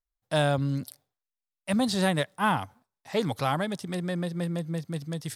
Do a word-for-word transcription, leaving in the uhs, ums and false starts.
Um, en mensen zijn er A, helemaal klaar mee met die, met, met, met, met, met, met, met die